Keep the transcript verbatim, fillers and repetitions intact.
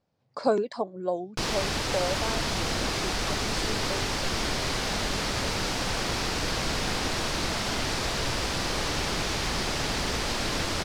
佢同老蔡嗰單嘢結公司